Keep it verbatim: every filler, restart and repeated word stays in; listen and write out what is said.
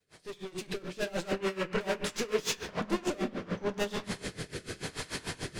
Chcesz mi to przerażenie, prędkość, a po co uderzyć?